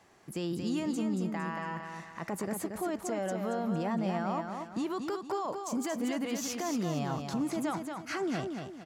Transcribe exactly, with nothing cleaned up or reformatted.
제이 이은지입니다. 아까 제가 스포했죠, 여러분. 미안해요. 이 부 끝곡 진짜 들려드릴 시간이에요. 김세정, 항해.